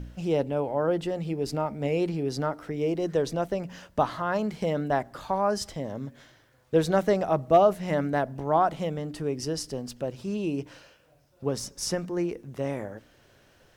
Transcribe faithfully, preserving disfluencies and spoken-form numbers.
He had no origin. He was not made. He was not created. There's nothing behind him that caused him. There's nothing above him that brought him into existence, but he was simply there.